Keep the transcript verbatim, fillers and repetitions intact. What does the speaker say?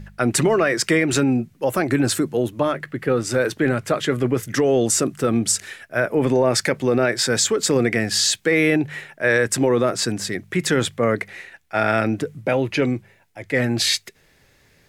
And tomorrow night's games, and well, thank goodness football's back, because uh, it's been a touch of the withdrawal symptoms uh, over the last couple of nights. Uh, Switzerland against Spain. Uh, tomorrow that's in Saint Petersburg. And Belgium against